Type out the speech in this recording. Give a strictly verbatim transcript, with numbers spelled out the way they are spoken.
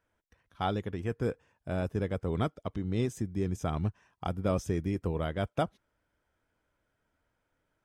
කාලයකට ඉහත තිරගත වුණත් අපි මේ සිද්ධිය නිසාම අද දවසේදී තෝරාගත්තා.